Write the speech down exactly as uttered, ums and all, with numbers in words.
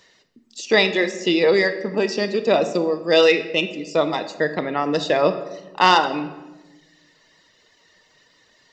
strangers to you. You're a complete stranger to us. So we're really, thank you so much for coming on the show. Um,